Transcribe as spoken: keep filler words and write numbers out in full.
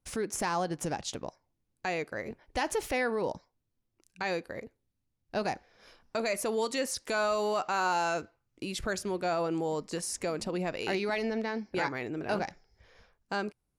fruit salad, it's a vegetable. I agree. That's a fair rule. I agree. Okay. Okay, so we'll just go, uh, each person will go and we'll just go until we have eight. Are you writing them down? Yeah, I'm writing them down. Okay. Um,